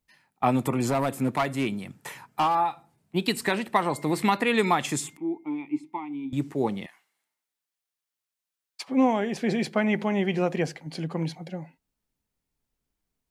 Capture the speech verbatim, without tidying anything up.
натурализовать в нападении. А, Никита, скажите, пожалуйста, вы смотрели матч Испания-Япония? Ну, Испания-Япония видел отрезками, целиком не смотрел.